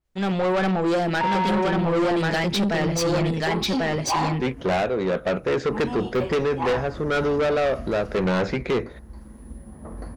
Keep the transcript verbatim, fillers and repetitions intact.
Una muy buena movida de marketing, una muy buena enganche para la siguiente, enganche para la siguiente. Sí, claro, y aparte de eso que tú te tienes, dejas una duda la, la tenaz y que